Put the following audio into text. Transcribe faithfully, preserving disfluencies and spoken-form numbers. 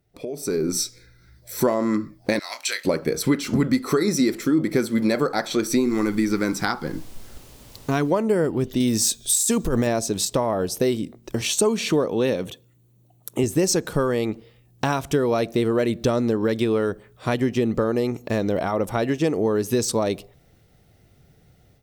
pulses from an object like this, which would be crazy if true, because we've never actually seen one of these events happen. I wonder, with these supermassive stars, they are so short-lived, is this occurring after, like, they've already done the regular hydrogen burning and they're out of hydrogen, or is this like